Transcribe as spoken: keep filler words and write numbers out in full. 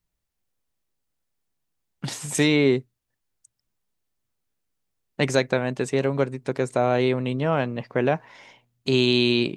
Sí, exactamente, sí, era un gordito que estaba ahí, un niño en la escuela.